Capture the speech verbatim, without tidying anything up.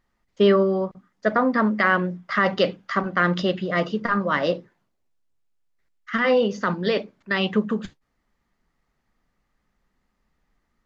ฟิลจะต้องทำตาม ทาร์เก็ต ทำตาม เค พี ไอ ที่ตั้งไว้ให้สำเร็จในทุก